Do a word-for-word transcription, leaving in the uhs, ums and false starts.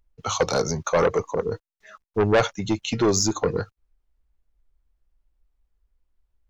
بخواد از این کارا بکنه. اون وقت دیگه کی دزدی کنه؟